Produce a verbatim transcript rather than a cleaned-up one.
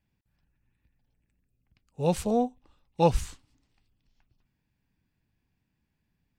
Ofo, off.